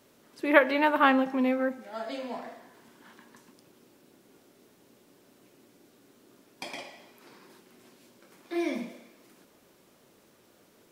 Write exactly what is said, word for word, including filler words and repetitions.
Sweetheart, do you know the Heimlich maneuver? Not anymore. Mm.